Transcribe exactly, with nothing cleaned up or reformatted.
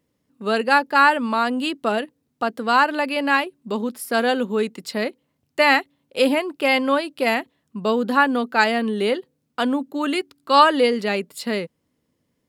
वर्गाकार माङ्गी पर पतवार लगेनाय बहुत सरल होइत छै तेँ एहन कैनोय केँ बहुधा नौकायन लेल अनुकूलित कऽ लेल जाइत छै।